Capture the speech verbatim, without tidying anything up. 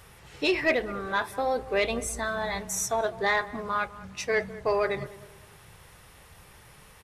He heard a muffled, grating sound and saw the black marked church board in